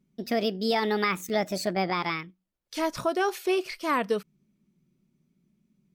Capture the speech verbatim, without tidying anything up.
اینطوری بیان و محصولاتشو ببرن. کدخدا فکر کرد و